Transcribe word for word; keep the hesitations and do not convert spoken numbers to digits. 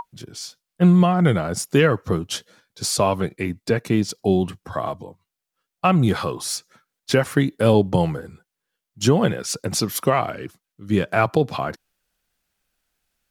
challenges and modernize their approach to solving a decades-old problem. I'm your host, Jeffrey L. Bowman. Join us and subscribe via Apple Podcasts.